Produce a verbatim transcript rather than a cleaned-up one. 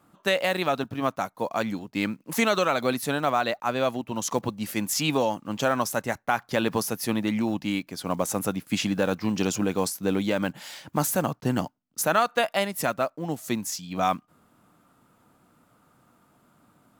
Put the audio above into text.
è arrivato il primo attacco agli Houthi. Fino ad ora la coalizione navale aveva avuto uno scopo difensivo, non c'erano stati attacchi alle postazioni degli Houthi, che sono abbastanza difficili da raggiungere sulle coste dello Yemen, ma stanotte no. Stanotte è iniziata un'offensiva.